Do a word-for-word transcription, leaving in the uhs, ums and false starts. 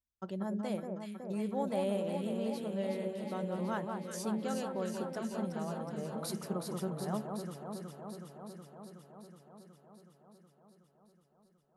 하긴 한데 일본의 애니메이션을 기반으로 한 진격의 거인 극장판이 나왔는데 혹시 들어보셨나요?